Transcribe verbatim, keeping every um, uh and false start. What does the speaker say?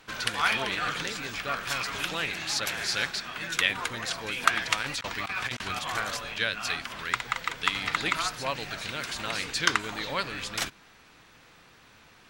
ten three. The Canadians got past the Flames, seven to six. Dan Quinn scored three times, helping the Penguins pass the Jets, eight three. The Leafs throttled the Canucks, nine two, and the Oilers needed